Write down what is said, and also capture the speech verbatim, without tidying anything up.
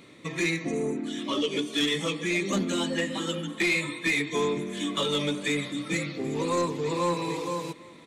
Habibu, alamati Habib, bandale alamati Habibu, alamati Habibu.